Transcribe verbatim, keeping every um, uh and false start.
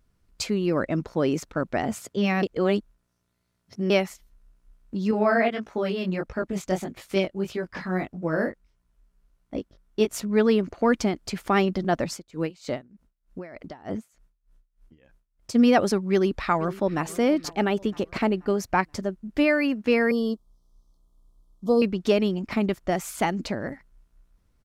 to your employee's purpose. And if you're an employee and your purpose doesn't fit with your current work, like, it's really important to find another situation where it does. Yeah. To me, that was a really powerful really message. Powerful, and I think it kind of goes back to the very, very, very beginning and kind of the center